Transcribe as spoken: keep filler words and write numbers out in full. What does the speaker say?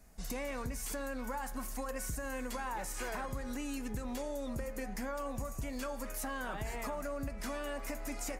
Down, the sunrise before the sunrise. Yes, I relieve the moon, baby girl, I'm working overtime. Cold on the grind, cut the check